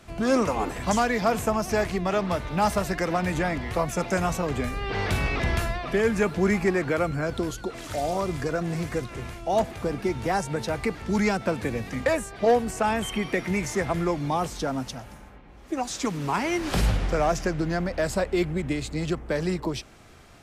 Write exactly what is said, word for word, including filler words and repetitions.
Bill दबाने। हमारी हर समस्या की मरम्मत नासा से करवाने जाएंगे तो हम सत्यानाशा हो जाएंगे। तेल जब पूरी के लिए गर्म है तो उसको और गर्म नहीं करते, ऑफ करके गैस बचा के पूरियां तलते रहते हैं। इस होम साइंस की टेक्निक से हम लोग मार्स जाना चाहते हैं। You lost your mind? Sir, आज तक दुनिया में ऐसा एक भी देश नहीं है जो पहले ही कोशिश